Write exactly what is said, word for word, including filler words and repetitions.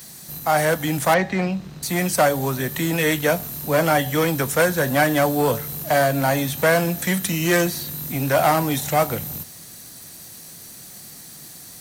I have been fighting since I was a teenager when I joined the first Anyanya War, and I spent fifty years in the army struggle.